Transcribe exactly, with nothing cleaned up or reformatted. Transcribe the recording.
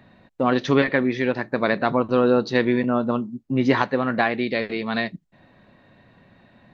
তোমার যে ছবি আঁকার বিষয়টা থাকতে পারে, তারপর ধরো যে হচ্ছে বিভিন্ন যেমন নিজে হাতে বানানো ডায়েরি টায়েরি মানে